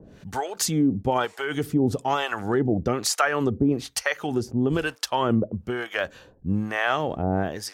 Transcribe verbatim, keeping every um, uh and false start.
Brought to you by Burger Fuel's Iron Rebel. Don't stay on the bench. Tackle this limited time burger now uh, as